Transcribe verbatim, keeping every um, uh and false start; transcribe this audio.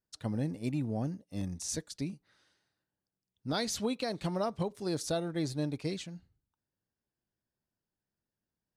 coming in eighty-one and sixty. Nice weekend coming up. Hopefully if Saturday's an indication.